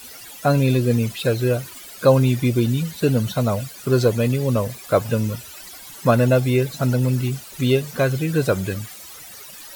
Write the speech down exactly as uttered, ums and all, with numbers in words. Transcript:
आंनि लोगोनि फिसाजोआ गावनि बिबैनि जोनोम सानाव रोजाबनायनि उनाव गाबदोंमोन, मानोना बियो सानदोंमोन दि बियो गाज्रि रोजाबदों।